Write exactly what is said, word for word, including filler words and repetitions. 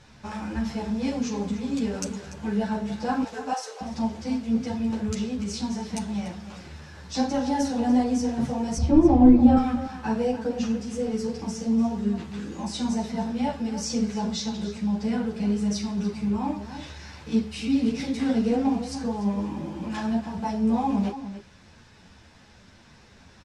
L'infirmier, aujourd'hui, euh, on le verra plus tard, ne peut pas se contenter d'une terminologie des sciences infirmières. J'interviens sur l'analyse de l'information en lien avec, comme je vous le disais, les autres enseignements de, de, en sciences infirmières, mais aussi avec la recherche documentaire, localisation de documents, et puis l'écriture également, puisqu'on on a un accompagnement. On est